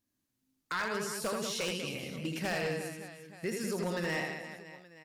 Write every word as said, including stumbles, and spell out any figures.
I was so shaken because this is a woman that